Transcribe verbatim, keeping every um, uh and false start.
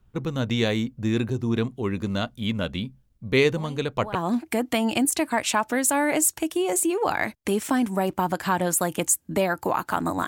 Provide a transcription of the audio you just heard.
ഭൂഗർഭ നദിയായി ദീർഘദൂരം ഒഴുകുന്ന ഈ നദി ബേതമംഗല പട്ട Well, good thing Instacart shoppers are as picky as you are. They find ripe avocados like it's their guac on the line.